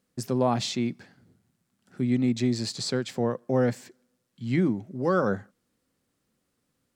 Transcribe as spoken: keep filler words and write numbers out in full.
is the lost sheep who you need Jesus to search for, or if you were